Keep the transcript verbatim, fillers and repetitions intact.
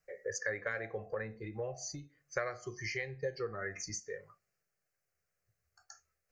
e per scaricare i componenti rimossi sarà sufficiente aggiornare il sistema.